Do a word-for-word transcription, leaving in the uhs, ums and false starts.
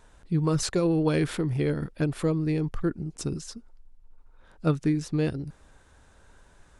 You must go away from here and from the impertinences of these men.